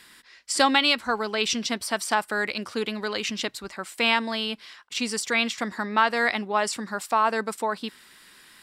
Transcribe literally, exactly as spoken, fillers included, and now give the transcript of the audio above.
So many of her relationships have suffered, including relationships with her family. She's estranged from her mother and was from her father before he...